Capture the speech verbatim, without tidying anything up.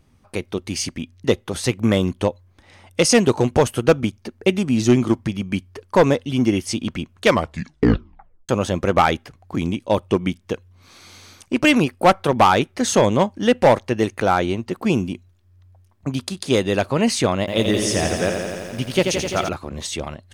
pacchetto T C P, detto segmento. Essendo composto da bit, è diviso in gruppi di bit, come gli indirizzi I P, chiamati sono sempre byte, quindi otto bit. I primi quattro byte sono le porte del client, quindi di chi chiede la connessione e del server, di chi accetta la connessione.